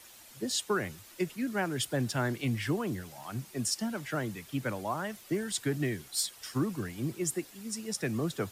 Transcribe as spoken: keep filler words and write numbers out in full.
This spring, if you'd rather spend time enjoying your lawn instead of trying to keep it alive, there's good news. TruGreen is the easiest and most affordable